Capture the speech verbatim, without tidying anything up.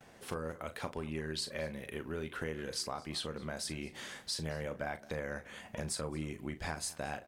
for a couple years, and it really created a sloppy, sort of messy scenario back there. And so we, we passed that